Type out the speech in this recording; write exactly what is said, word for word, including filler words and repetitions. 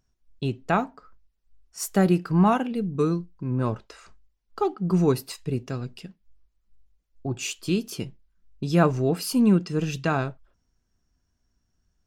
Итак, старик Марли был мертв, как гвоздь в притолоке. Учтите, я вовсе не утверждаю,